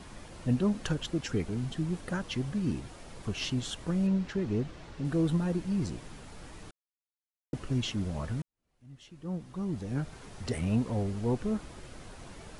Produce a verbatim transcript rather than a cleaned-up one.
And don't touch the trigger until you've got your bead, for she's spring-triggered and goes mighty easy. The place you want her, and if she don't go there, dang old roper,